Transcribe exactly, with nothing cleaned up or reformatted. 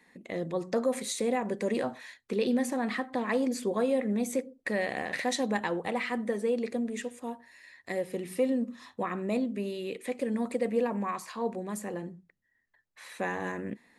آه، بلطجة في الشارع بطريقة، تلاقي مثلا حتى عيل صغير ماسك آه، خشبة أو آلة حادة زي اللي كان بيشوفها آه، في الفيلم، وعمال بيفكر ان هو كده بيلعب مع أصحابه مثلا.